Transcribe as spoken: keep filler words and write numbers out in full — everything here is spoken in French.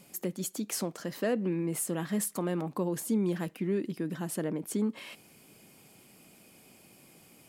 Les statistiques sont très faibles, mais cela reste quand même encore aussi miraculeux et que grâce à la médecine,